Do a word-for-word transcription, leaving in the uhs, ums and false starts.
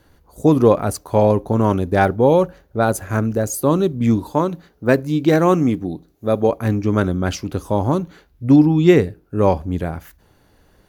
خود را از کارکنان دربار و از همدستان بیوخان و دیگران می بود و با انجمن مشروطه خواهان دو رویه راه می رفت.